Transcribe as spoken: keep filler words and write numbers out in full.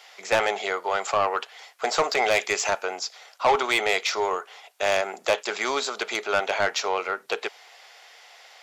examine here going forward. When something like this happens, how do we make sure um, that the views of the people on the hard shoulder, that the